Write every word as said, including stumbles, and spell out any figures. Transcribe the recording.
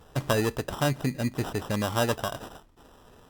فقالت حاكم emphasis on a holocaust.